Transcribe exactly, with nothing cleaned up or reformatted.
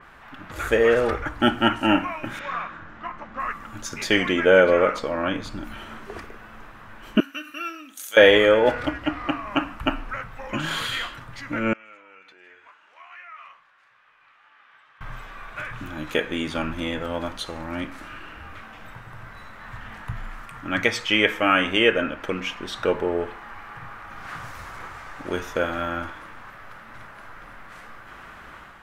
Fail. It's a two D there though, that's alright, isn't it? Fail. Oh, I get these on here though, that's alright. And I guess G F I here then to punch this gobbo with uh,